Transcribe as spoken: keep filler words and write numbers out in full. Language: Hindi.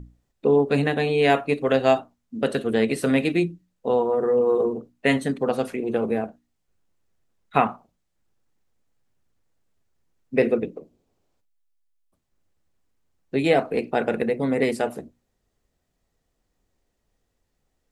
तो कहीं ना कहीं ये आपकी थोड़ा सा बचत हो जाएगी समय की भी, और टेंशन थोड़ा सा फ्री हो जाओगे आप। हाँ, बिल्कुल बिल्कुल। तो ये आप एक बार करके देखो मेरे हिसाब से।